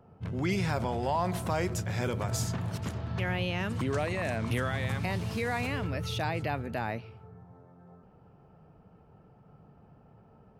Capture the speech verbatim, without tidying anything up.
We have a long fight ahead of us. Here I am. Here I am. Here I am. And here I am with Shai Davidai.